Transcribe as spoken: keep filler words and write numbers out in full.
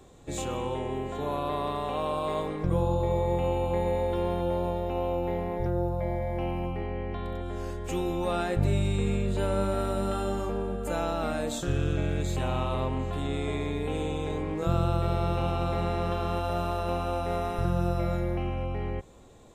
守光荣，主爱的人在世享平安。